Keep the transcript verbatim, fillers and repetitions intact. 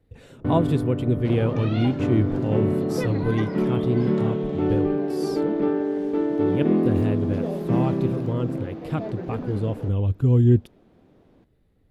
I was just watching a video on YouTube of somebody cutting up belts. Yep, they had about five different ones and they cut the buckles off and they're like, oh, you